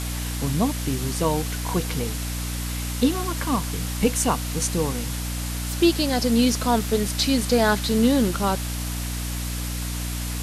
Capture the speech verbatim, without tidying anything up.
will not be resolved quickly. Emma McCarthy picks up the story. Speaking at a news conference Tuesday afternoon, Carter